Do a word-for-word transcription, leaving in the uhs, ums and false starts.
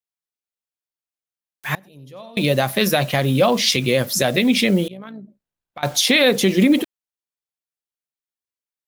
بعد اینجا یه دفعه زکریا شگفت زده میشه، میگه من بچه چجوری میتونم